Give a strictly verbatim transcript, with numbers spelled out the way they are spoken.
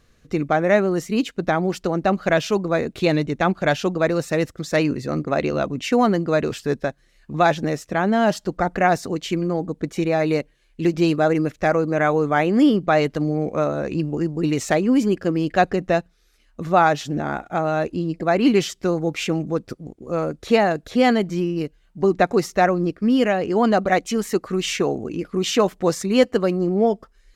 Им понравилась речь, потому что он там хорошо говорил, Кеннеди там хорошо говорил о Советском Союзе. Он говорил об ученых, говорил, что это важная страна, что как раз очень много потеряли людей во время Второй мировой войны, и поэтому э, и, и были союзниками, и как это важно. Э, и говорили, что, в общем, вот э, Кеннеди был такой сторонник мира, и он обратился к Хрущеву. И Хрущев после этого не мог